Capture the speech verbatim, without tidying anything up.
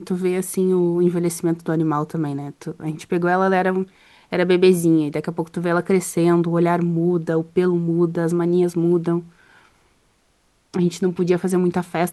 Tu vê assim o envelhecimento do animal também, né? Tu- a gente pegou ela, ela era, um- era bebezinha, e daqui a pouco tu vê ela crescendo, o olhar muda, o pelo muda, as manias mudam. A gente não podia fazer muita festa